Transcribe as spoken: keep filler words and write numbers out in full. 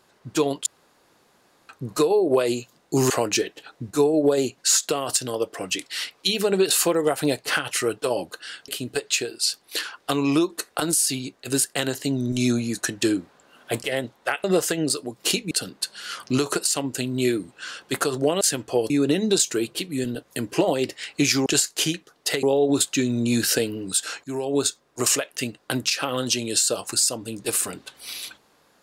don't go away project, go away, start another project, even if it's photographing a cat or a dog, taking pictures, and look and see if there's anything new you could do. Again, that's one of the things that will keep you content. Look at something new, because one that's important you in industry, keep you in, employed, is you just keep taking, you're always doing new things. You're always reflecting and challenging yourself with something different.